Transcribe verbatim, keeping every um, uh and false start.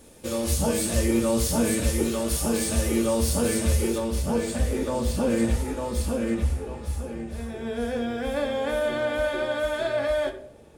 You don't say, you don't say, you don't say, you don't say, you don't say, you don't say, you don't say, you don't say.